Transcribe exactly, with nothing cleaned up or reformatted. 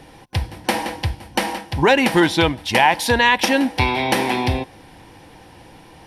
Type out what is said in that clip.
Ready for some Jackson action?